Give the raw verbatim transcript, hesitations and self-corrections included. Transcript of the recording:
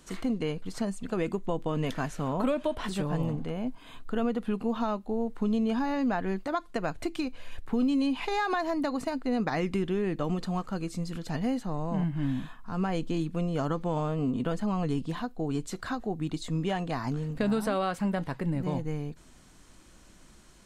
텐데 그렇지 않습니까? 외국 법원에 가서 그럴 법하죠. 갔는데 그럼에도 불구하고 본인이 할 말을 따박따박 특히 본인이 해야만 한다고 생각되는 말들을 너무 정확하게 진술을 잘 해서 음흠. 아마 이게 이분이 여러 번 이런 상황을 얘기하고 예측하고 미리 준비한 게 아닌가. 변호사와 상담 다 끝내고. 네네.